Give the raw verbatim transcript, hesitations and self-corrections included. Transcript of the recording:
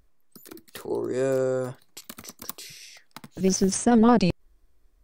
Victoria. This is some audio.